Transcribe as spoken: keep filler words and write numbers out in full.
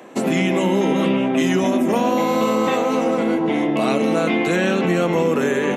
Io avrò, parla del mio amore.